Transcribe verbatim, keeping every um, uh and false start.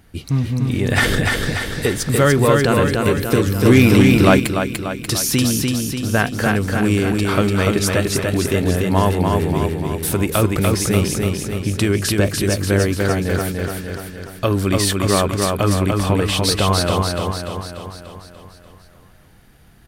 Mm-hmm. Yeah, it's very it's well very done. Well done. It feels really like like like to see, see that kind of weird homemade aesthetic within a Marvel movie. For the opening scene, you do expect this very kind of overly scrubbed, overly polished style.